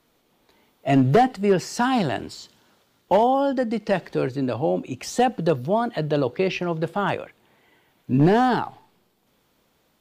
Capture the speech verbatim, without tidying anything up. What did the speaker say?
And that will silence all the detectors in the home except the one at the location of the fire. Now,